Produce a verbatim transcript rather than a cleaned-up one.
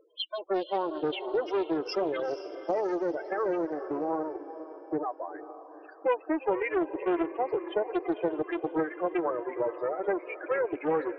Smoker on this miserable trail all the way to Heroin and Duran without buying. Well, first of all, media is the food, and probably seventy percent of the people in British Columbia want to legalize marijuana. I know the clear majority